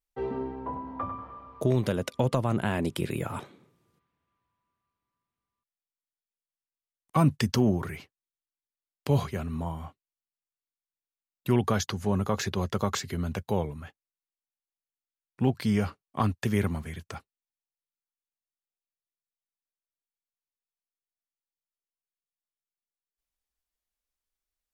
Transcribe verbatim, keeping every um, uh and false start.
Kuuntelet Otavan äänikirjaa. Antti Tuuri. Pohjanmaa. Julkaistu vuonna kaksituhattakaksikymmentäkolme. Lukija Antti Virmavirta.